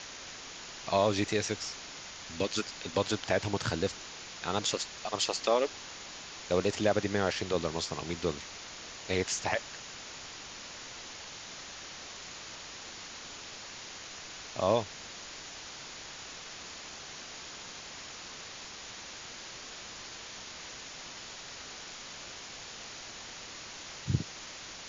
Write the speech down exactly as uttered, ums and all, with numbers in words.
اه جي تي اس ستة. البادجت البادجت بتاعتها متخلفه. يعني انا مش هست... انا مش هستغرب لو لقيت اللعبه دي مية وعشرين دولار مثلا او مية دولار. هي تستحق. اه